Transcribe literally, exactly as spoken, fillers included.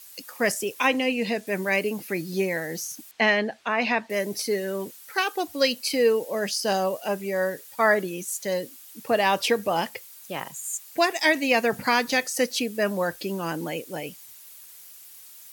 Chrissy, I know you have been writing for years, and I have been to probably two or so of your parties to put out your book. Yes. What are the other projects that you've been working on lately?